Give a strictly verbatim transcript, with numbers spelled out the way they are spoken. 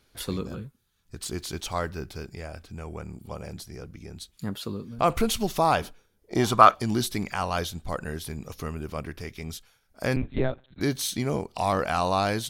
Absolutely. It's it's it's hard to, to yeah to know when one ends and the other begins. Absolutely. Uh, principle five is about enlisting allies and partners in affirmative undertakings. And yeah, it's, you know, our allies